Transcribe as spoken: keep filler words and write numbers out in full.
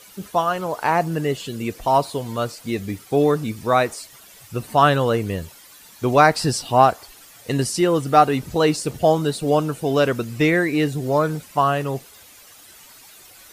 the final admonition the apostle must give before he writes the final amen. The wax is hot, and the seal is about to be placed upon this wonderful letter, but there is one final